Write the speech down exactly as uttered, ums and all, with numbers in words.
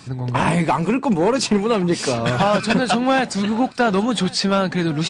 건가요? 아, 이거 안 그럴 건 뭐하러 질문합니까? 아, 저는 정말 두 곡 다 너무 좋지만 그래도 루시